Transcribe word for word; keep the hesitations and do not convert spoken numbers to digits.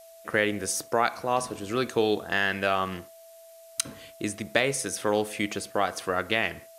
creating the sprite class, which is really cool and um, is the basis for all future sprites for our game.